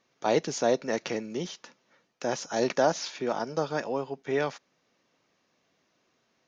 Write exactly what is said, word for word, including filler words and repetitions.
Beide Seiten erkennen nicht, dass all das für andere Europäer